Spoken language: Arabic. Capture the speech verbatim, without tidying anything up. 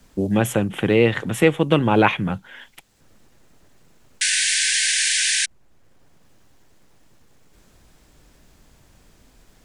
ومثلا فراخ، بس هي يفضل مع لحمة.